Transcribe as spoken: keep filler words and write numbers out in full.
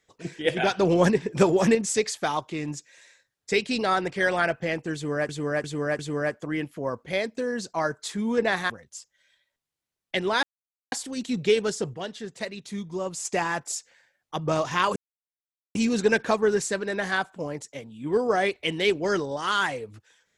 Yeah. You got the one, the one and six Falcons taking on the Carolina Panthers, who are at, who are at, who are at, who are at three and four. Panthers are two and a half. And last, last week you gave us a bunch of Teddy Two Glove stats about how he was going to cover the seven and a half points, and you were right, and they were live